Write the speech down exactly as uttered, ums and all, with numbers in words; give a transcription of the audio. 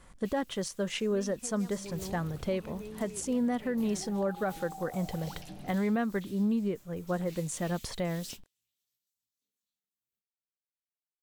The Duchess, though she was at some distance down the table, had seen that her niece and Lord Rufford were intimate, and remembered immediately what had been said upstairs.